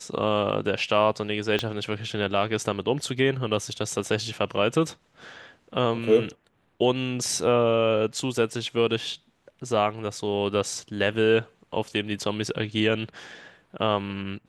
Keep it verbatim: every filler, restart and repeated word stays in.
äh, der Staat und die Gesellschaft nicht wirklich in der Lage ist, damit umzugehen und dass sich das tatsächlich verbreitet. Ähm, Okay. und äh, zusätzlich würde ich sagen, dass so das Level, auf dem die Zombies agieren, ähm,